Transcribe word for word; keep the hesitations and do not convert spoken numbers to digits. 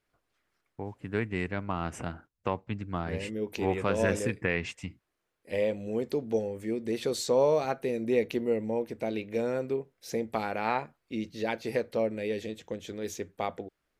Pô, que doideira, massa. Top É, demais. meu Vou querido, fazer esse olha, teste. é muito bom, viu? Deixa eu só atender aqui meu irmão que tá ligando sem parar e já te retorno aí, a gente continua esse papo